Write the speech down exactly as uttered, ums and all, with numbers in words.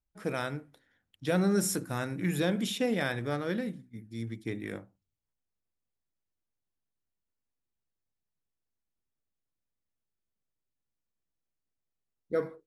kıran, canını sıkan, üzen bir şey yani. Bana öyle gibi geliyor. Ya